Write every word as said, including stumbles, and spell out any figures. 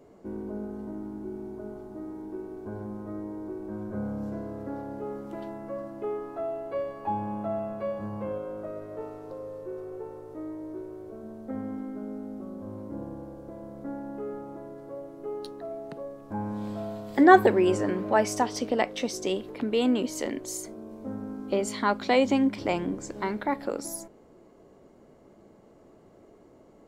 Another reason why static electricity can be a nuisance is how clothing clings and crackles.